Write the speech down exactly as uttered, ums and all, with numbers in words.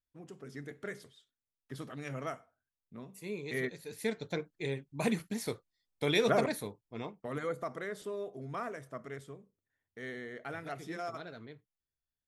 muchos presidentes presos, que eso también es verdad, ¿no? Sí, eso, Eh, eso es cierto, están eh, varios presos. Toledo está claro, preso, ¿o no? Toledo está preso, Humala está preso, eh, Alan ¿Verdad que Dino García, Humala también?